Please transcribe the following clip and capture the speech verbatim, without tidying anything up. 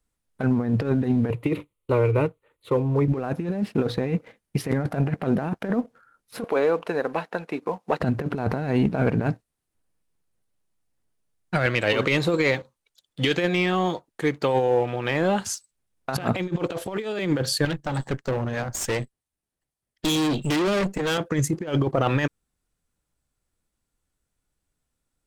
al momento de invertir, la verdad. Son muy volátiles, lo sé, y sé que no están respaldadas, pero se puede obtener bastantico, bastante plata de ahí, la verdad. A ver, mira, yo pienso que yo he tenido criptomonedas. O sea, en mi portafolio de inversión están las criptomonedas, sí. Y yo iba a destinar al principio algo para memes.